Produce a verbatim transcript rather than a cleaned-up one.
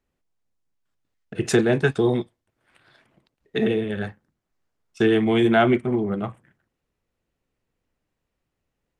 Excelente, estuvo eh, sí, muy dinámico, muy bueno.